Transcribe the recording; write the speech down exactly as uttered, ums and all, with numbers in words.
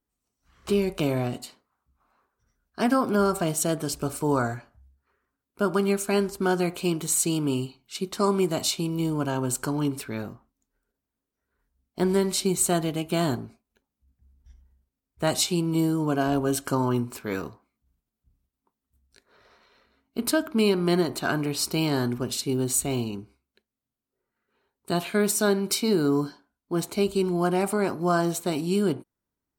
Dear Garrett, I don't know if I said this before, but when your friend's mother came to see me, she told me that she knew what I was going through. And then she said it again, that she knew what I was going through. It took me a minute to understand what she was saying. That her son, too, was taking whatever it was that you had,